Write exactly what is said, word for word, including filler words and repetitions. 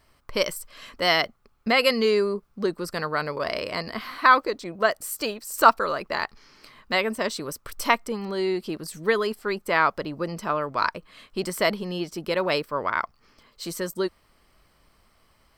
pissed that Megan knew Luke was going to run away, and how could you let Steve suffer like that? Megan says she was protecting Luke. He was really freaked out, but he wouldn't tell her why. He just said he needed to get away for a while. She says Luke